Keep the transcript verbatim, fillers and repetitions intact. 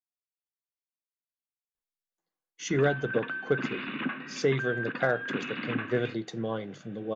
She read the book quickly, savouring the characters that came vividly to mind from the